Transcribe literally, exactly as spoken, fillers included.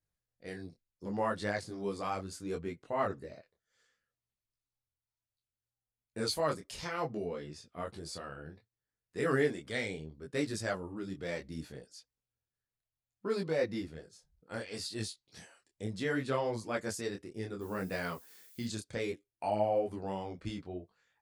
And Lamar Jackson was obviously a big part of that. And as far as the Cowboys are concerned, they were in the game, but they just have a really bad defense. Really bad defense. Uh, it's just, and Jerry Jones, like I said at the end of the rundown, he just paid all the wrong people.